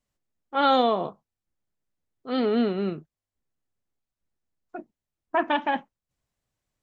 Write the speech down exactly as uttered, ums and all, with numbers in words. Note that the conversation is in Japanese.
ああ、うんうんうん。